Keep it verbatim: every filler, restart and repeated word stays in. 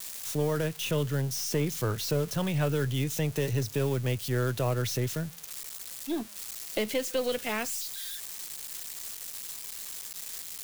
Florida children safer. So tell me, Heather, do you think that his bill would make your daughter safer? Yeah. If his bill would have passed,